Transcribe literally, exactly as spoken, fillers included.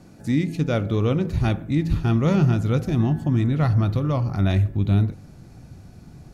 که در دوران تبعید همراه حضرت امام خمینی رحمت الله علیه بودند